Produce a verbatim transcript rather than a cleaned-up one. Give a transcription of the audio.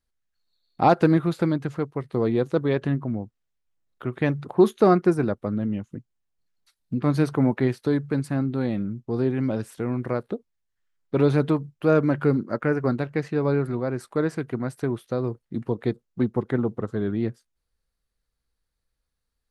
Ah, también justamente fue a Puerto Vallarta, pero ya tienen como, creo que ant- justo antes de la pandemia fui. Entonces, como que estoy pensando en poder irme a distraer un rato. Pero, o sea, tú, tú me ac- acabas de contar que has ido a varios lugares. ¿Cuál es el que más te ha gustado y por qué, y por qué lo preferirías?